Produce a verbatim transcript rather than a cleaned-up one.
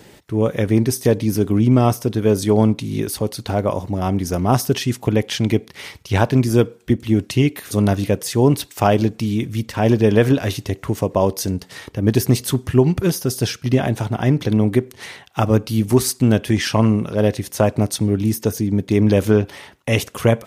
Du erwähntest ja diese remasterte Version, die es heutzutage auch im Rahmen dieser Master Chief Collection gibt. Die hat in dieser Bibliothek so Navigationspfeile, die wie Teile der Levelarchitektur verbaut sind, damit es nicht zu plump ist, dass das Spiel dir einfach eine Einblendung gibt. Aber die wussten natürlich schon relativ zeitnah zum Release, dass sie mit dem Level echt Crap